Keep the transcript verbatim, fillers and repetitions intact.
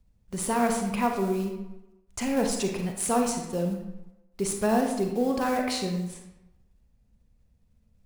The Saracen cavalry, terror-stricken at sight of them, dispersed in all directions.